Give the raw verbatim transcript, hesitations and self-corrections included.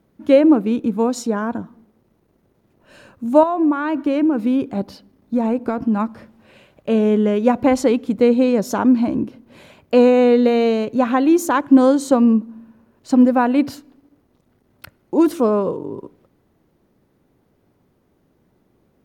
gemmer vi i vores hjerter? Hvor meget gemmer vi, at jeg er ikke godt nok? Eller jeg passer ikke i det her sammenhæng? Eller jeg har lige sagt noget, som, som det var lidt ud for